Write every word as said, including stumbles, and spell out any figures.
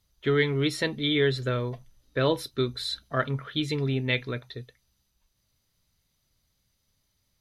During recent years though, Bell's books are increasingly neglected.